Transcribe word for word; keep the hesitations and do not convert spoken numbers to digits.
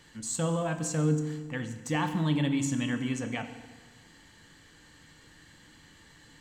Solo episodes. There's definitely going to be some interviews. I've got